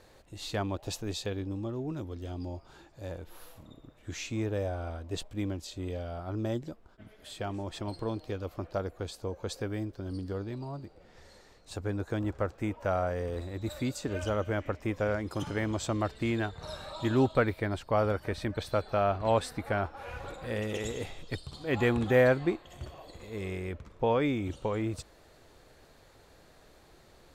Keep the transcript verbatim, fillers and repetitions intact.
Siamo testa di serie numero uno e vogliamo eh, riuscire ad esprimerci a, al meglio. Siamo, siamo pronti ad affrontare questo quest evento nel migliore dei modi, sapendo che ogni partita è, è difficile. Già la prima partita incontreremo San Martina di Lupari, che è una squadra che è sempre stata ostica e, e, ed è un derby, e poi, poi